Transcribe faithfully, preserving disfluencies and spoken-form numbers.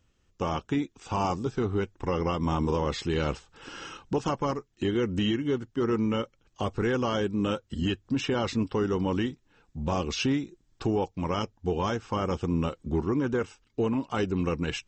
Daqi fazla söhbet programmamyza başlaýarys. Bu sapar eger diri gezip görünne aprel aýynda yetmiş ýaşyny toýlamaly Bagşy Tuwak Murat Bugay farasyny gurrun eder, onun aýdymlaryny eşit.